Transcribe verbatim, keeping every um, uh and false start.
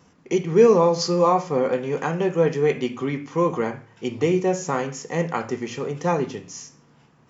It will also offer a new undergraduate degree programme in data science and artificial intelligence.